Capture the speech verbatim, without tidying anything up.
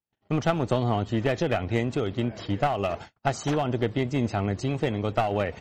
那么川普总统其实在这两天就已经提到了，他希望这个边境墙的经费能够到位。